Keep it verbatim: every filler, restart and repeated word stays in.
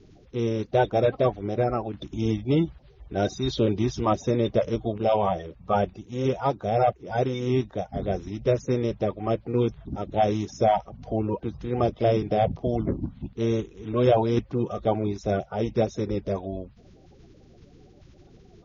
eh tagara tavhumerana kuti ini naSiso ndisi maseneta ekubulawayo, but iye agara ari ega akaziita seneta kumaNorth akaisa Phulu tiri maclient aPhulu, eh lawyer wetu akamuisa aita seneta ku